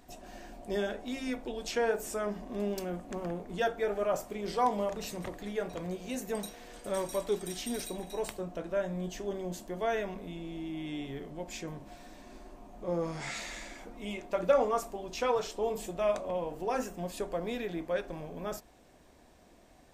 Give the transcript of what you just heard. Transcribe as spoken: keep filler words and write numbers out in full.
И получается, я первый раз приезжал, мы обычно по клиентам не ездим, по той причине, что мы просто тогда ничего не успеваем. И, в общем, и тогда у нас получалось, что он сюда влазит, мы все померили, и поэтому у нас